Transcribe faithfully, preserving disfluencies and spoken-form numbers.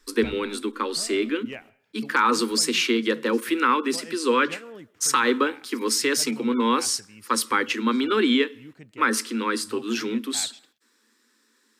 os demônios do Carl Sagan. E caso você chegue até o final desse episódio, saiba que você, assim como nós, faz parte de uma minoria, mas que nós todos juntos